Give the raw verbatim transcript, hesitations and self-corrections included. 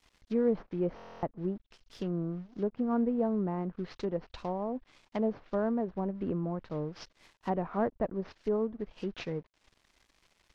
Eurystheus sat weak king, looking on the young man who stood as tall and as firm as one of the immortals, had a heart that was filled with hatred.